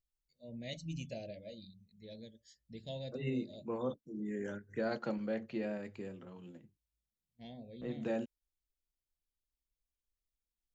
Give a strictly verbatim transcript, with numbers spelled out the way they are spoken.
और मैच भी जीता आ रहा है भाई। दे- अगर देखा होगा भाई तुमने अ, बहुत सही है यार, क्या कमबैक किया है केएल राहुल ने। हाँ वही भाई ना। दिल्ली